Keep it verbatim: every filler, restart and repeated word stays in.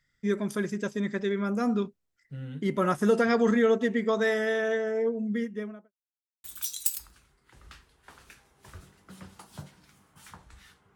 vídeo con felicitaciones que te voy mandando. Mm. Y por no hacerlo tan aburrido lo típico de un vídeo de una